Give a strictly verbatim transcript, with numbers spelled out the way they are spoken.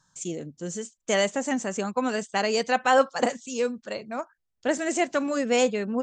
Entonces, te da esta sensación como de estar ahí atrapado para siempre, ¿no? Pero es un desierto muy bello y muy